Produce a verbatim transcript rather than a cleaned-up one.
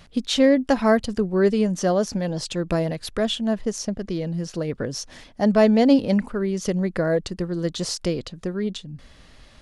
He cheered the heart of the worthy and zealous minister by an expression of his sympathy in his labours, and by many inquiries in regard to the religious state of the region.